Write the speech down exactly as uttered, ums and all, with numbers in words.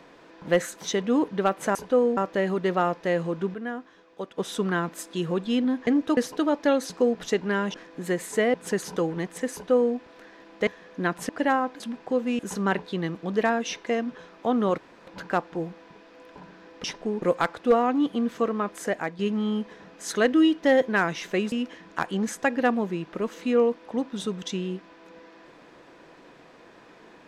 Ve středu dvacátého devátého dubna od osmnácti hodin tento cestovatelskou přednášku ze série Cestou necestou, teď na cekrát zvukový s Martinem Odrážkem o Nordkapu. Pro aktuální informace a dění sledujte náš Facebook a Instagramový profil Klub Zubří.